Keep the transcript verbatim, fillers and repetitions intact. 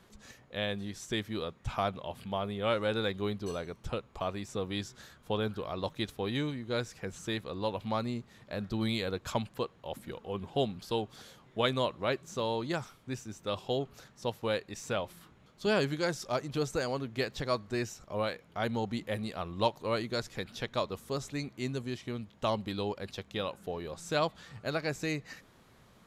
and you save you a ton of money, right? Rather than going to like a third-party service for them to unlock it for you, you guys can save a lot of money and doing it at the comfort of your own home. So why not, right? So yeah, this is the whole software itself. So yeah, if you guys are interested and want to get check out this, alright, iMobi Any Unlocked, alright, you guys can check out the first link in the video description down below and check it out for yourself. And like I say,